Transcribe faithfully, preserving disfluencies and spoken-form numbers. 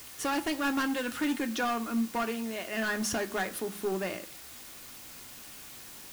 So I think my mum did a pretty good job embodying that, and I'm so grateful for that.